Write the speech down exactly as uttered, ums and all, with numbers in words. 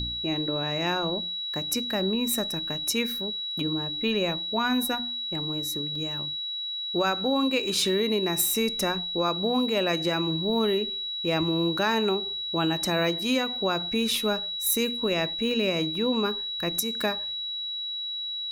ya ndoa yao katika misa takatifu Jumapili ya kwanza ya mwezi ujao. Wabunge ishirini na sita wa Bunge la Jamhuri ya Muungano wanatarajia kuapishwa siku ya pili ya juma katika